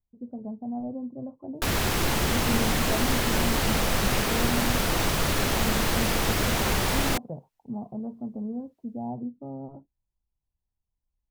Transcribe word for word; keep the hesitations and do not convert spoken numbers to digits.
Si se alcanzan a ver entre los colores. Como en los contenidos que ya dijo